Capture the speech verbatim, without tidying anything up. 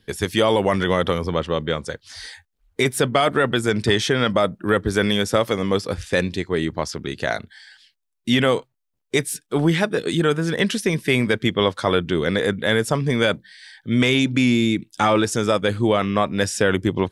Yes, if y'all are wondering why we're talking so much about Beyonce, it's about representation, about representing yourself in the most authentic way you possibly can. You know, it's, we have, the, you know, there's an interesting thing that people of color do. And, it, and it's something that maybe our listeners out there who are not necessarily people of